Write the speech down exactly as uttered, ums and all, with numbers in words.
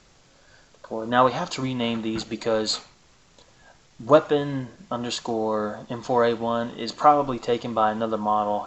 Now we have to rename these because weapon underscore M four A one is probably taken by another model.